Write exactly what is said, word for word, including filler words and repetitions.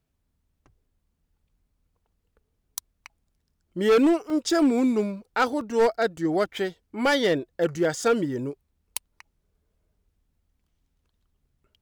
Mienu nkyɛmu num ahodoɔ aduɔwɔtwe ma yɛn aduasa mienu.